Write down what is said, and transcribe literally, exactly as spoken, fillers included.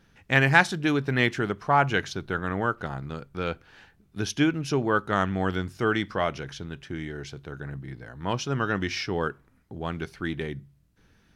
And it has to do with the nature of the projects that they're going to work on. The, the, the students will work on more than thirty projects in the two years that they're going to be there. Most of them are going to be short, one to three day